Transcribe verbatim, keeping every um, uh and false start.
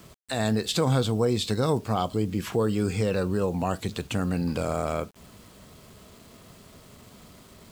And it still has a ways to go, probably, before you hit a real market-determined uh,